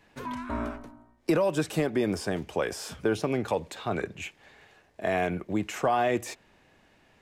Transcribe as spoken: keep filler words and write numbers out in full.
It all just can't be in the same place. There's something called tonnage, and we try to